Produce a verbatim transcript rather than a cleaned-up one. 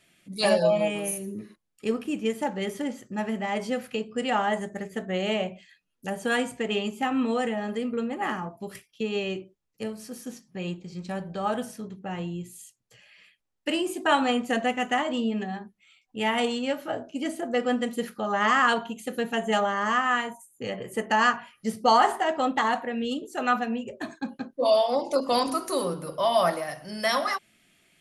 Vamos. Eh, eu queria saber sua ex na verdade, eu fiquei curiosa para saber da sua experiência morando em Blumenau, porque eu sou suspeita, gente, eu adoro o sul do país, principalmente Santa Catarina. E aí eu fa queria saber quanto tempo você ficou lá, o que que você foi fazer lá, você você tá disposta a contar para mim, sua nova amiga? Conto, conto tudo. Olha, não é